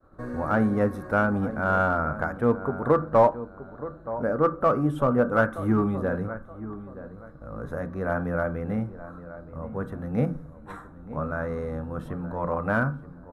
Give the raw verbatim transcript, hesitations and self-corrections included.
Wa ayyajtami'a gak cukup rutok. Nek rutok iso lihat radio misalnya. Oh, saya kira rame-rame ini apa jenenge? Mulai musim corona